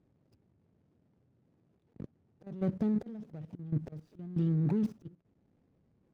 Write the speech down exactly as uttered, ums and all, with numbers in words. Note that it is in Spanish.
Por lo tanto, la fragmentación lingüística